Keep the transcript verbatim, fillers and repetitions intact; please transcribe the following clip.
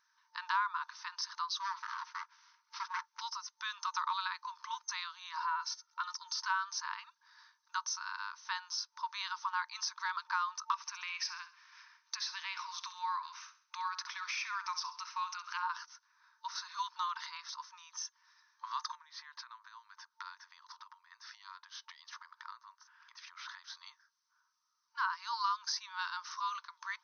En daar maken fans zich dan zorgen over. Tot het punt dat er allerlei complottheorieën haast aan het ontstaan zijn. Dat uh, fans proberen van haar Instagram-account af te lezen tussen de regels door of door het kleur shirt dat ze op de foto draagt. Of ze hulp nodig heeft of niet. Wat communiceert ze dan wel met de buitenwereld op dat moment via dus de Instagram-account? Want interviews geeft ze niet. Nou, heel lang zien we een vrolijke Brit